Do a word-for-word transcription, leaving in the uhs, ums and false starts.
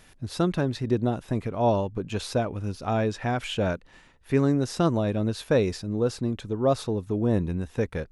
and sometimes he did not think at all, but just sat with his eyes half shut, feeling the sunlight on his face and listening to the rustle of the wind in the thicket.